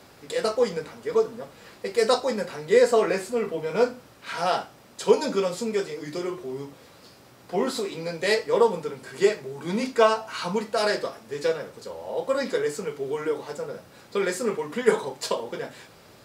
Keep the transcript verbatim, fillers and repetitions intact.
깨닫고 있는 단계거든요. 깨닫고 있는 단계에서 레슨을 보면은 아, 저는 그런 숨겨진 의도를 보, 볼 수 있는데 여러분들은 그게 모르니까 아무리 따라해도 안 되잖아요. 그죠? 그러니까 레슨을 보려고 하잖아요. 저 레슨을 볼 필요가 없죠. 그냥